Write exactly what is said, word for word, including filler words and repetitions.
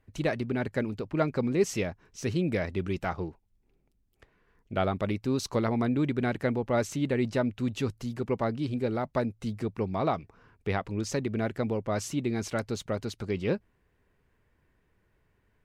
tidak dibenarkan untuk pulang ke Malaysia sehingga diberitahu. Dalam pada itu, sekolah memandu dibenarkan beroperasi dari jam tujuh tiga puluh pagi hingga lapan tiga puluh malam. Pihak pengurusan dibenarkan beroperasi dengan seratus peratus pekerja.